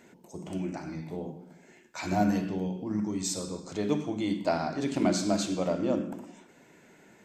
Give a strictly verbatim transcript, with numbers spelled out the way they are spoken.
고통을 당해도 가난해도 울고 있어도 그래도 복이 있다 이렇게 말씀하신 거라면